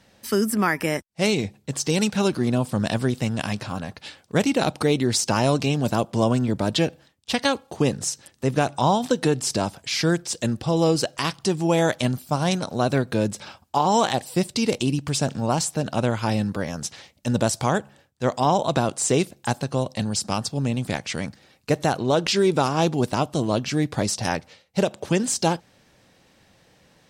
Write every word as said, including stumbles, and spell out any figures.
Foods Market. Hey, it's Danny Pellegrino from Everything Iconic. Ready to upgrade your style game without blowing your budget? Check out Quince. They've got all the good stuff, shirts and polos, activewear, and fine leather goods, all at fifty to eighty percent less than other high-end brands. And the best part? They're all about safe, ethical, and responsible manufacturing. Get that luxury vibe without the luxury price tag. Hit up quince dot com.